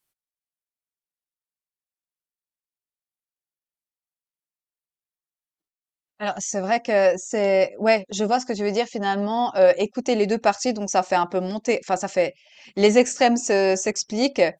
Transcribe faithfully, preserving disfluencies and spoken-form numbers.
Alors, c'est vrai que c'est ouais, je vois ce que tu veux dire finalement, heu, écouter les deux parties donc ça fait un peu monter enfin ça fait les extrêmes se s'expliquent